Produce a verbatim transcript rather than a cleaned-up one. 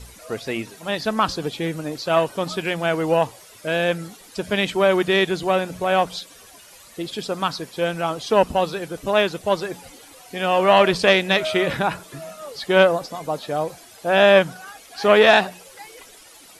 for a season. I mean, it's a massive achievement in itself, considering where we were. Um, to finish where we did as well in the playoffs, it's just a massive turnaround. It's so positive. The players are positive. You know, we're already saying next year. Skirt, that's not a bad shout. Um, so, yeah,